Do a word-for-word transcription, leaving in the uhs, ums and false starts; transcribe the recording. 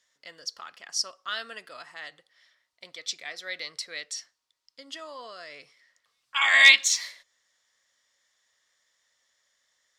in this podcast. So I'm going to go ahead and get you guys right into it. Enjoy! Alright!